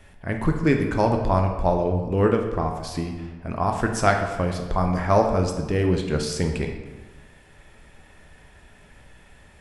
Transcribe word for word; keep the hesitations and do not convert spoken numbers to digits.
And quickly they called upon Apollo, lord of prophecy, and offered sacrifice upon the health as the day was just sinking.